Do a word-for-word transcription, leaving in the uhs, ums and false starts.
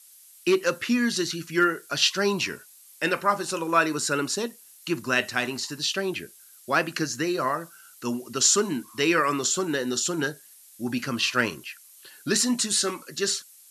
it appears as if you're a stranger. And the Prophet sallallahu alaihi wasallam said, give glad tidings to the stranger. Why? Because they are the, the sunnah, they are on the sunnah, and the sunnah will become strange. Listen to some, just